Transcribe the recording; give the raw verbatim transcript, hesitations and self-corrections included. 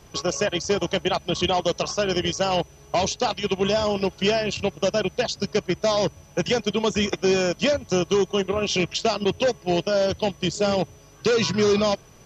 Da Série C do Campeonato Nacional da Terceira Divisão ao Estádio do Bolhão, no Fiães, no verdadeiro teste de capital, diante, de uma, de, diante do Coimbrões, que está no topo da competição dois mil e nove.